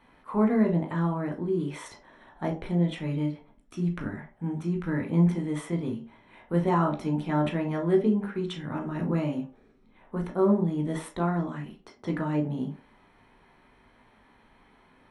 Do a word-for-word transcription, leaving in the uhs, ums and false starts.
quarter of an hour at least, I penetrated deeper and deeper into the city without encountering a living creature on my way, with only the starlight to guide me.